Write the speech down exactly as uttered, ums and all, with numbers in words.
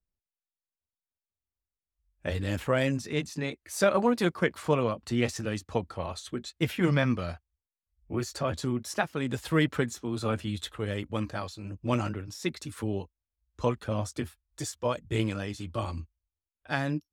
Hey there, friends, it's Nick. So I want to do a quick follow-up to yesterday's podcast, which, if you remember, was titled Staffily, the three principles I've used to create one thousand one hundred sixty-four podcasts if, despite being a lazy bum. And